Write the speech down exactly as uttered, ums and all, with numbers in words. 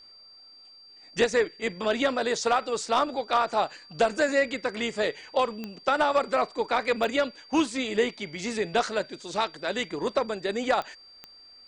जैसे मरियम अलैहिस्सलाम को कहा था दर्जे की तकलीफ है, और तनावर दरख्त को कहा कि मरियम हुज़ी इलैकी बिजिज़्ज़ि नख़लति तुसाक़ित अलैकी रुतबन जनिय्या,